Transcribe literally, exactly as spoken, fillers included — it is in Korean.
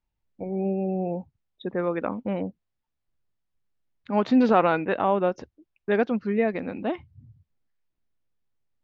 오, 진짜 대박이다. 어, 어, 진짜 잘하는데? 아우, 나, 진- 내가 좀 불리하겠는데?